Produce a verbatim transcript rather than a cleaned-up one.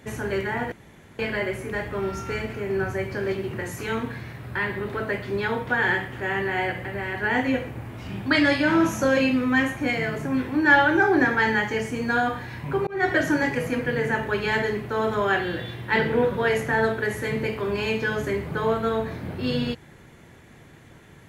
Soledad, agradecida con usted que nos ha hecho la invitación al grupo Taquiñaupa, acá a la, a la radio. Bueno, yo soy más que o sea, una, no una manager, sino como una persona que siempre les ha apoyado en todo al, al grupo, he estado presente con ellos en todo y